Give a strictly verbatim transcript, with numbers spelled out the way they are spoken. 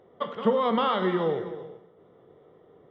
Doktor Mario.